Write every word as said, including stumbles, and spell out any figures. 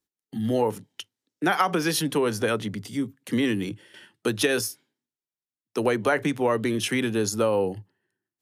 more of, not opposition towards the L G B T Q community, but just the way Black people are being treated as though